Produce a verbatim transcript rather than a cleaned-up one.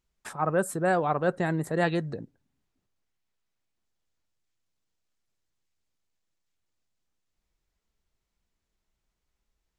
في عربيات سباق وعربيات يعني سريعه جدا.